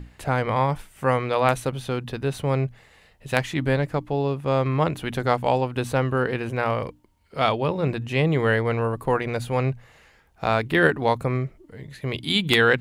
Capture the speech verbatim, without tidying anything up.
time off from the last episode to this one. It's actually been a couple of uh, months. We took off all of December. It is now uh, well into January when we're recording this one. Uh, Garrett, welcome. Excuse me, E. Garrett